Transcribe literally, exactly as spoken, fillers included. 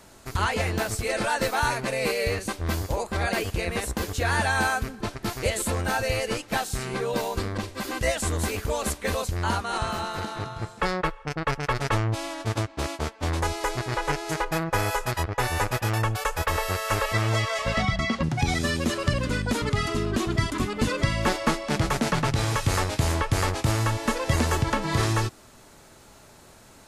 Allá en la Sierra de Bagres, ojalá y que me escucharan, es una dedicación de sus hijos que los aman.